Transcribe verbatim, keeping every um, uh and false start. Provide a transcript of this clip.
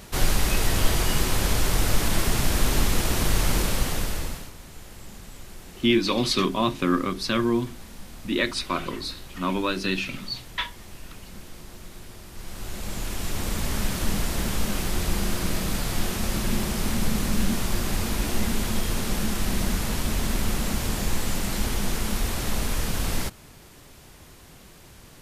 He is also author of several The X-Files novelizations.